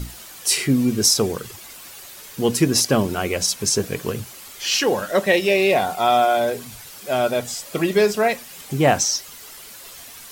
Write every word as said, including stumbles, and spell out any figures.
to the sword. Well, to the stone, I guess, specifically. Sure. Okay, yeah, yeah, yeah. Uh, uh, that's three biz, right? Yes.